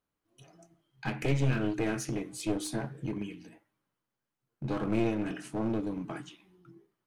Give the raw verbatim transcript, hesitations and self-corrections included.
aquella aldea silenciosa y humilde, dormida en el fondo de un valle